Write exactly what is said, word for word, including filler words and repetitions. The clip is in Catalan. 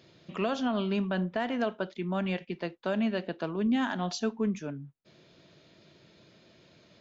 Inclòs en l'Inventari del Patrimoni Arquitectònic de Catalunya en el seu conjunt.